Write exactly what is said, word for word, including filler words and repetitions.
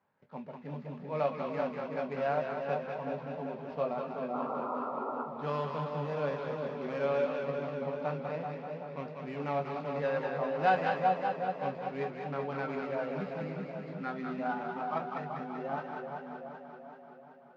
Compartimos un poco la opinión. Yo creo que ya te respondes un poco tú sola, ¿no? Yo considero eso, que primero es más importante construir una base sólida de vocabulario, construir una buena habilidad de listening, una habilidad aparte, una habilidad